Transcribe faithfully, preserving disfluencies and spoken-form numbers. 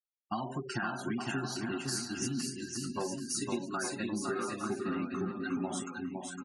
AlphaCat recaps its existence in cities like Edinburgh, Copenhagen, and Moscow.